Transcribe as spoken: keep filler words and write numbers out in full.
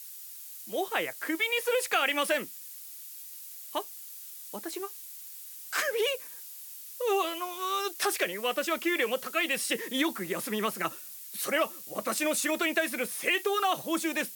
もはやクビにするしかありません。は？私が？クビ？あの確かに私は給料も高いですしよく休みますが、それは私の仕事に対する正当な報酬です。